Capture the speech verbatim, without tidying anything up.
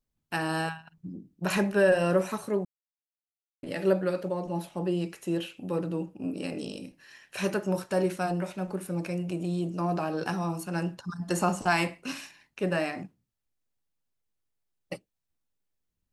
أه بحب اروح اخرج. يعني اغلب الوقت بقعد مع صحابي كتير برضو، يعني في حتت مختلفة، نروح ناكل في مكان جديد، نقعد على القهوة مثلا تمن تسع ساعات كده يعني.